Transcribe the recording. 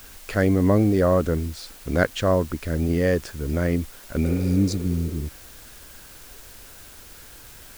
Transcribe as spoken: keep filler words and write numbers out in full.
came among the Ardens, and that child became the heir to the name and the lands of England.